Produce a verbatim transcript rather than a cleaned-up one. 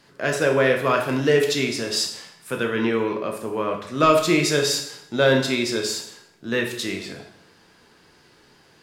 as their way of life and live Jesus for the renewal of the world. Love Jesus, learn Jesus, live Jesus.